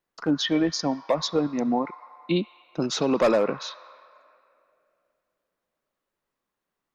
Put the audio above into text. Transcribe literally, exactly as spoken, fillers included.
canciones a un paso de mi amor y tan solo palabras.